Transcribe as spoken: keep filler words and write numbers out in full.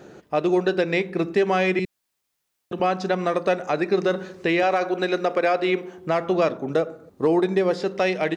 അതുകൊണ്ട് തന്നെ കൃത്യമായ രീതിയിൽ നിർമ്മാർജ്ജനം നടത്താൻ അധികൃതർ തയ്യാറാകുന്നില്ലെന്ന പരാതിയും നാട്ടുകാർക്കുണ്ട്. റോഡിന്റെ വശത്തായി അടി